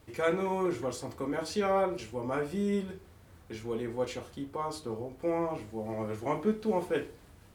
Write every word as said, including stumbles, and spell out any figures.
les canaux, je vois le centre commercial, je vois ma ville, je vois les voitures qui passent, le rond-point, je vois, je vois un peu de tout en fait.